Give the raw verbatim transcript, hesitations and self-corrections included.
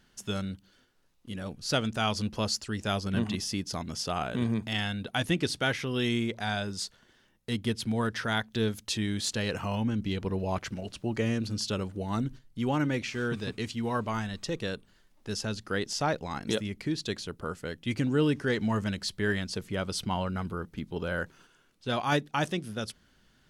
than, you know, seven thousand plus three thousand empty mm-hmm. seats on the side. Mm-hmm. And I think especially as it gets more attractive to stay at home and be able to watch multiple games instead of one, you want to make sure that if you are buying a ticket, this has great sight lines. Yep. The acoustics are perfect. You can really create more of an experience if you have a smaller number of people there. So I, I think that that's